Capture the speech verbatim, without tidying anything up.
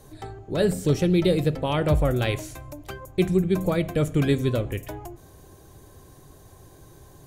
While social media is a part of our life, it would be quite tough to live without it.